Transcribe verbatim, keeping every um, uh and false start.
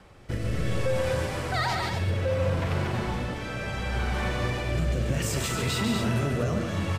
Not the best situation, I know well.